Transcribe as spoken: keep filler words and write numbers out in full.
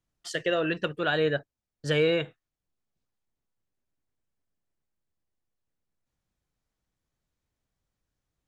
كده واللي انت بتقول عليه ده. زي ايه؟